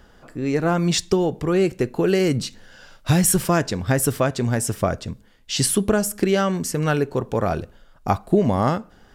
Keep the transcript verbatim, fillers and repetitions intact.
Că era mișto, proiecte, colegi, hai să facem, hai să facem, hai să facem. Și suprascriam semnalele corporale. Acum